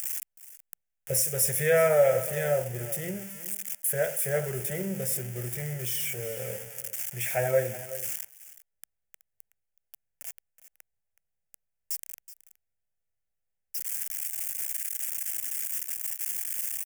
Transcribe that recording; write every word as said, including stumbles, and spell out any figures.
بس بس فيها فيها بروتين. فيها, فيها بروتين، بس البروتين مش مش حيواني.